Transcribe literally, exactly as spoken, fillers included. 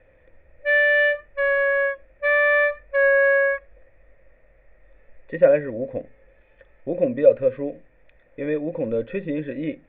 接下来是五孔，五孔比较特殊，因为五孔的吹起音是 E，